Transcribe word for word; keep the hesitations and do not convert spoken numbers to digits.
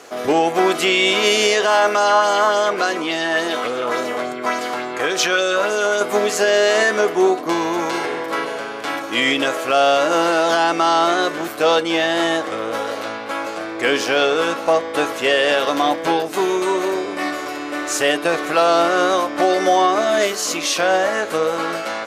Pour vous dire à ma manière que je vous aime beaucoup, une fleur à ma boutonnière que je porte fièrement pour vous. Cette fleur pour moi est si chère